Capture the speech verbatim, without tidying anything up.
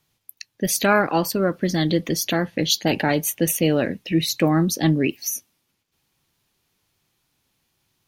The star also represented the starfish that guides the sailor through storms and reefs.